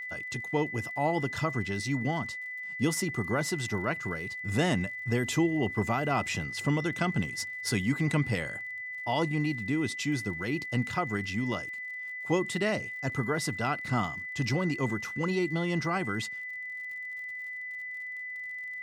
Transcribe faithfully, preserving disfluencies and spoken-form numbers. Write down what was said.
to quote with all the coverages you want. You'll see Progressive's direct rate, then their tool will provide options from other companies so you can compare. All you need to do is choose the rate and coverage you like. Quote today at Progressive dot com to join the over twenty-eight million drivers